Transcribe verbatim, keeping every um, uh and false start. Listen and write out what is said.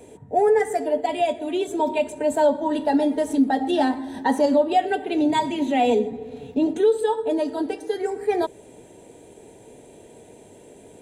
Una secretaria de Turismo que ha expresado públicamente simpatía hacia el gobierno criminal de Israel, incluso en el contexto de un genocidio.